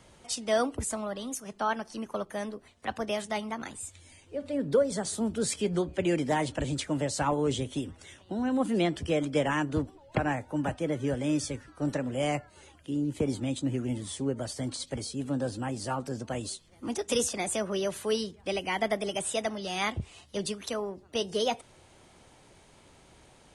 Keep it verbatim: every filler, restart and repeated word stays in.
Gratidão por São Lourenço, retorno aqui me colocando para poder ajudar ainda mais. Eu tenho dois assuntos que dou prioridade para a gente conversar hoje aqui. Um é um movimento que é liderado para combater a violência contra a mulher, que infelizmente no Rio Grande do Sul é bastante expressiva, uma das mais altas do país. Muito triste, né, seu Rui? Eu fui delegada da Delegacia da Mulher, eu digo que eu peguei a...